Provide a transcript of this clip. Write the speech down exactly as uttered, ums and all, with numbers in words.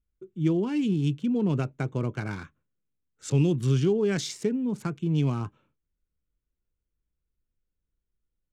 弱い生き物だった頃から、その頭上や視線の先には、